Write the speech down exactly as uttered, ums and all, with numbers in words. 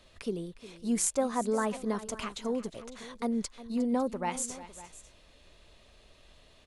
Luckily, you still had life enough to catch hold of it, and you know the rest.